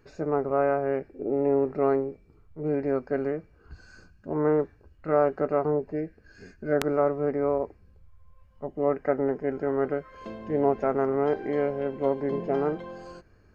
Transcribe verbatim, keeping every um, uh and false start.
से मंगवाया है न्यू ड्राइंग वीडियो के लिए। तो मैं ट्राई कर रहा हूँ कि रेगुलर वीडियो अपलोड करने के लिए मेरे तीनों चैनल में, ये है ब्लॉगिंग चैनल,